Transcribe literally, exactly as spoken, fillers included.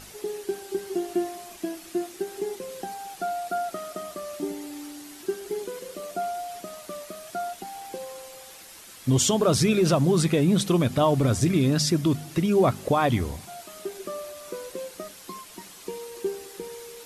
No Som Brasilis, a música é instrumental brasiliense do Trio Aquário.